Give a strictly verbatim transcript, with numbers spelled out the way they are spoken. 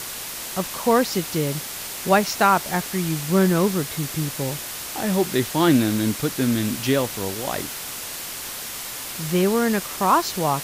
Of course it did. Why stop after you've run over two people? I hope they find them and put them in jail for life. They were in a crosswalk